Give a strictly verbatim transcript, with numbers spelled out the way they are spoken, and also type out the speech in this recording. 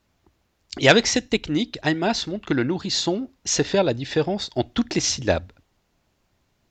Et avec cette technique, Aymas montre que le nourrisson sait faire la différence en toutes les syllabes.